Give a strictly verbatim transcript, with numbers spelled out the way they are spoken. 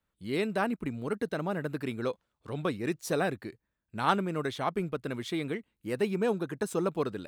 ஏன் தான் இப்படி முரட்டுத்தனமா நடந்துக்கறீங்களோ! ரொம்ப எரிச்சலா இருக்கு. நானும் என்னோட ஷாப்பிங் பத்தின விஷயங்கள் எதையுமே உங்ககிட்ட சொல்லப் போறதில்ல.